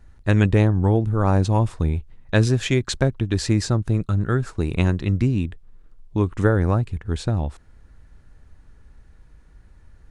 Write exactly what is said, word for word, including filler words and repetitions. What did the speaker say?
and Madame rolled her eyes awfully, as if she expected to see something unearthly, and, indeed, looked very like it herself.